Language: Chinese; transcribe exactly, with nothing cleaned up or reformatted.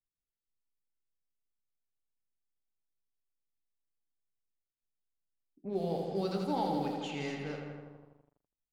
我我的话，我觉得。